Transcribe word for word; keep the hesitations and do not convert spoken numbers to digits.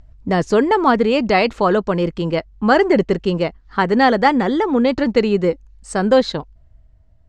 நான் சொன்ன மாதிரியே டயட் ஃபாலோ பண்ணிருக்கீங்க, மருந்து எடுத்திருக்கீங்க, அதனால தான் நல்ல முன்னேற்றம் தெரியுது. சந்தோஷம்.